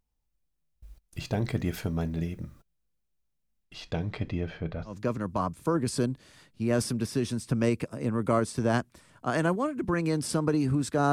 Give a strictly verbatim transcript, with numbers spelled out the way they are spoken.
Ich danke dir für mein Leben. Ich danke dir für das. Of Governor Bob Ferguson. He has some decisions to make in regards to that. Uh, and I wanted to bring in somebody who's got